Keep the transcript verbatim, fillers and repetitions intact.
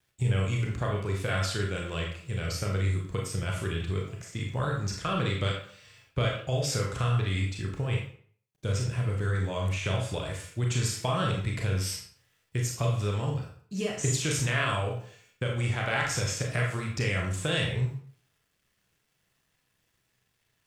you know, even probably faster than like, you know, somebody who put some effort into it, like Steve Martin's comedy. But, but also comedy, to your point, doesn't have a very long shelf life, which is fine because it's of the moment. Yes. It's just now that we have access to every damn thing.